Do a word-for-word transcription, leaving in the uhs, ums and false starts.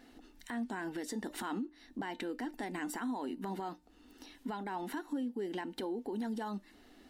an toàn vệ sinh thực phẩm, bài trừ các tệ nạn xã hội, vân vân. Vận động phát huy quyền làm chủ của nhân dân,